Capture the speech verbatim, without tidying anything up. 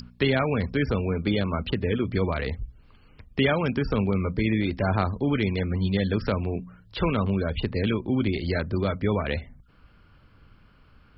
တရားဝင်တွေ့ဆုံခွင့်ပေးရမှာဖြစ်တယ်လို့ပြောပါတယ်။တရားဝင်တွေ့ဆုံခွင့်မပေးသေးဒါဟာဥပဒေနဲ့မညီတဲ့လှုပ်ဆောင်မှုချုပ်နှောင်မှုသာဖြစ်တယ်လို့ဥပဒေအရသူကပြောပါတယ်။